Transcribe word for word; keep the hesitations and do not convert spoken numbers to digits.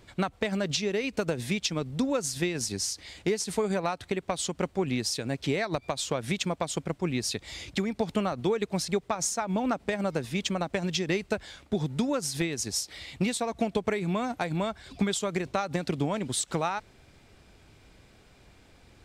na perna direita da vítima duas vezes. Esse foi o relato que ele passou para a polícia, né? Que ela passou, a vítima passou para a polícia. Que o importunador ele conseguiu passar a mão na perna da vítima, na perna direita, por duas vezes. Nisso ela contou para a irmã, a irmã começou a gritar dentro do ônibus, claro.